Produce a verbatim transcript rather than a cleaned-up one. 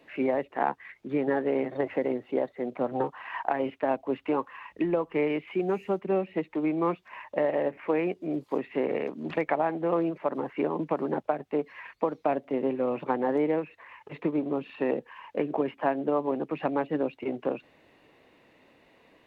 biografía está llena de referencias en torno a esta cuestión. Lo que sí nosotros estuvimos eh, fue pues eh, recabando información, por una parte, por parte de los ganaderos. Estuvimos eh, encuestando, bueno, pues a más de doscientos